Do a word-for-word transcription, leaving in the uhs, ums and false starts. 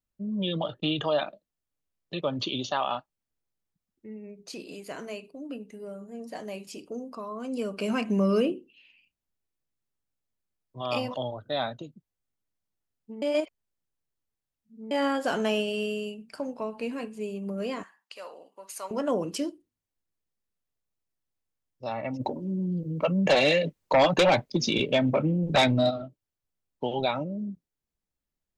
Như mọi khi thôi ạ. Thế còn chị thì sao ạ? Ừ, chị dạo này cũng bình thường, nhưng dạo này chị cũng có nhiều kế hoạch mới. Vâng, Em ồ thế à? Thế, thế, à, dạo này không có kế hoạch gì mới à? Kiểu cuộc sống vẫn ổn chứ? dạ em cũng vẫn thế, có kế hoạch chứ chị, em vẫn đang ờ, cố gắng